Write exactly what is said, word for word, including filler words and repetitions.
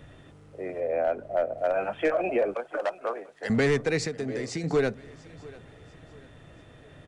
eh, a, a, a la nación y al resto de las provincias. En vez de tres setenta y cinco era...